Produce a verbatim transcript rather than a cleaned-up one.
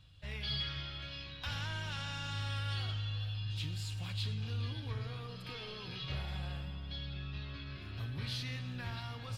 Just watching the world go by. I'm wishing I was